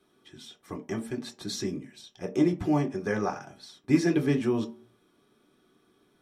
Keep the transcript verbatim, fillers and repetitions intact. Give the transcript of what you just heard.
from infants to seniors at any point in their lives. These individuals